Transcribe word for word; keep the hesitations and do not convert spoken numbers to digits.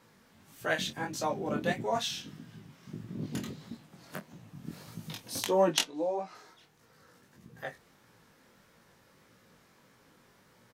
fresh and saltwater deck wash. Storage galore.